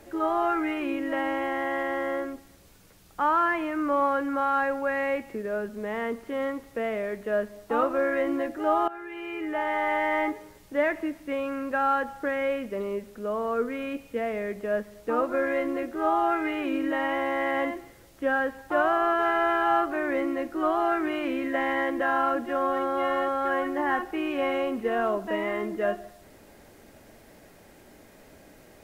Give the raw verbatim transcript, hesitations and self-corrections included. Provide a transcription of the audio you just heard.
glory land. I am on my way to those mansions fair, just over in the glory land, there to sing God's praise and His glory share, just over in the glory land, just over in the glory land. I'll join the happy angel band, just